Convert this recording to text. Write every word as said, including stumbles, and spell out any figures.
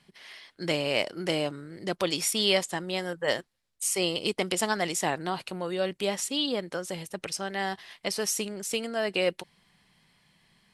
de, de, mm, de policías también, de- sí, y te empiezan a analizar, ¿no? Es que movió el pie así, entonces esta persona, eso es sin- signo de que